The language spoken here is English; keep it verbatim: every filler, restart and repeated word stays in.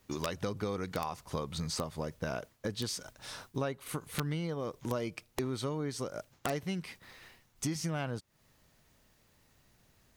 like they'll go to goth clubs and stuff like that. It just like for for me, like it was always. I think Disneyland is